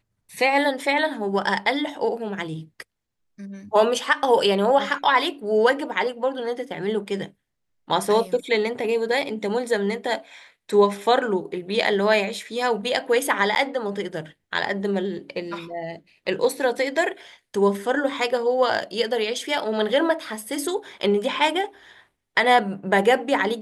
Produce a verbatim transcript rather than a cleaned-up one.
فعلا فعلا هو اقل حقوقهم عليك. مهم. هو مش حقه، يعني هو صح. حقه عليك وواجب عليك برضو ان انت تعمله كده. ما اصل هو ايوه. الطفل اللي انت جايبه ده انت ملزم ان انت توفر له البيئة اللي هو يعيش فيها، وبيئة كويسة على قد ما تقدر، على قد ما ال ال صح. الأسرة تقدر توفر له حاجة هو يقدر يعيش فيها، ومن غير ما تحسسه ان دي حاجة انا بجبي عليك